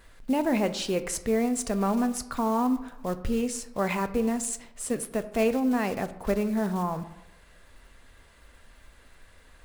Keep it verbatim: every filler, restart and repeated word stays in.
Never had she experienced a moment's calm or peace or happiness since the fatal night of quitting her home.